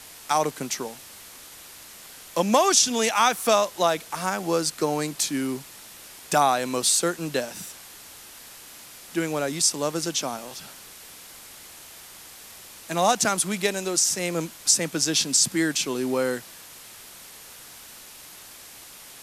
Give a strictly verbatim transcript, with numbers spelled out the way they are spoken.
out of control. Emotionally, I felt like I was going to die a most certain death doing what I used to love as a child. And a lot of times we get in those same, same positions spiritually where